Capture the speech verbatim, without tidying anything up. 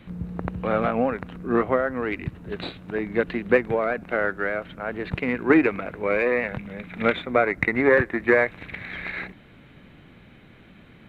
Well, I want it where I can read it. It's they got these big wide paragraphs, and I just can't read them that way. And unless somebody, can you edit it, Jack?